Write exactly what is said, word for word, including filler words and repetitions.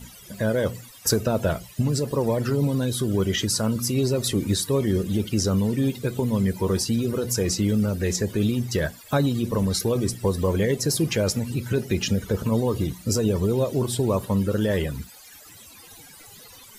РФ. Цитата. «Ми запроваджуємо найсуворіші санкції за всю історію, які занурюють економіку Росії в рецесію на десятиліття, а її промисловість позбавляється сучасних і критичних технологій», заявила Урсула фон дер Ляєн.